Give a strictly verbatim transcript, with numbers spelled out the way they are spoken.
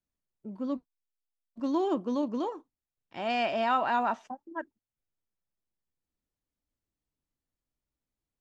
Glu, glu, glu, glu? É, é a, é a forma.